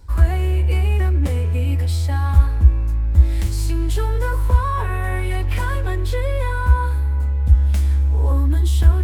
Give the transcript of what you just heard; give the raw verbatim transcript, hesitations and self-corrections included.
回忆的每一个夏，心中的花儿也开满枝桠，我们手